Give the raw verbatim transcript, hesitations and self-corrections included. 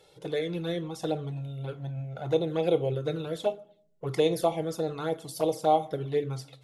تلاقيني نايم مثلا من من اذان المغرب ولا اذان العشاء، وتلاقيني صاحي مثلا قاعد في الصاله الساعه واحدة بالليل مثلا.